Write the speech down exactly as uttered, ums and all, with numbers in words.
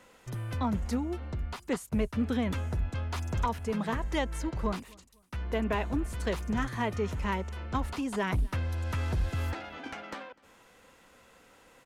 Und du bist mittendrin. Auf dem Rad der Zukunft. Denn bei uns trifft Nachhaltigkeit auf Design.